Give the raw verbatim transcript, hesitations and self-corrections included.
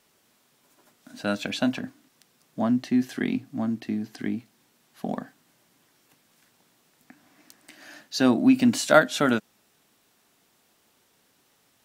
So that's our center. One, two, three, one, two, three, four. So we can start sort of